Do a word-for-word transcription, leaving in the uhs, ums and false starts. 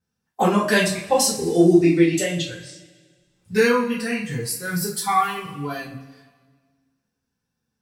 are not going to be possible or will be really dangerous? They will be dangerous. There was a time when